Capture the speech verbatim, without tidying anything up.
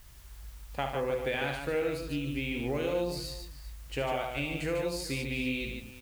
Topper with the Astros, E V Royals, Jaw Angels, C V